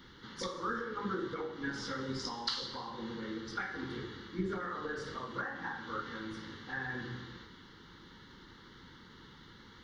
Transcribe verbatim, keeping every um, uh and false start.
But version numbers don't necessarily solve the problem the way you expect them to. These are a list of Red Hat versions, and